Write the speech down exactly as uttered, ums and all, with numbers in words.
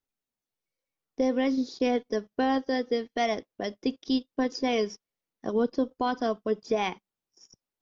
Their relationship further developed when Dickey purchased a water bottle for Jess.